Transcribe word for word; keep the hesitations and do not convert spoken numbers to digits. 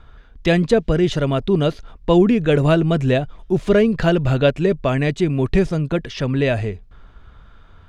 त्यांच्या परिश्रमातूनच पौड़ी गढ़वाल मधल्या उफरैंखाल भागातले पाण्याचे मोठे संकट शमले आहे.